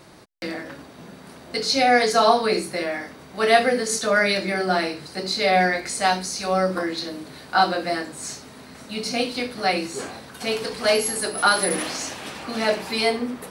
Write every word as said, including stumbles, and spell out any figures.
The chair is always there. Whatever the story of your life, the chair accepts your version of events. You take your place, take the places of others who have been